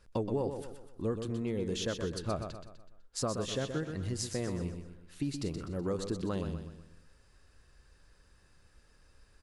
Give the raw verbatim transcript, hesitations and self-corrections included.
A wolf, lurking near the shepherd's hut, saw the shepherd and his family feasting on a roasted lamb.